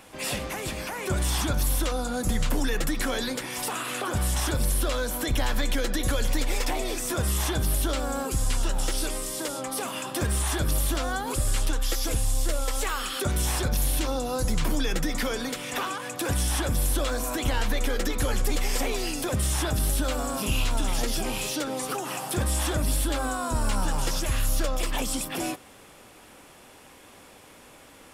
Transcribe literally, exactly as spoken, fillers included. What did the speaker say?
J'aime ça, des boulettes décollées. J'aime ça, steak avec un décolleté. J'aime ça, j'aime ça, j'aime ça, j'aime ça, des boulettes décollées. J'aime ça, steak avec un décolleté. J'aime ça, j'aime ça, j'aime ça, j'aime ça.